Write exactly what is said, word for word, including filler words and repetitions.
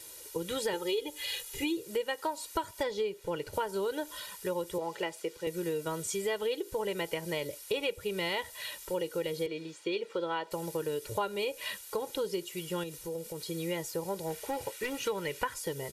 au douze avril, puis des vacances partagées pour les trois zones. Le retour en classe est prévu le vingt-six avril pour les maternelles et les primaires. Pour les collèges et les lycées, il faudra attendre le trois mai. Quant aux étudiants, ils pourront continuer à se rendre en cours une journée par semaine.